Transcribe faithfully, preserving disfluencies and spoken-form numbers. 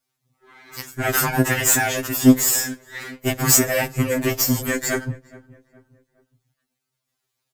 Mettre en atterrissage était fixe et possédait une béquille de queue.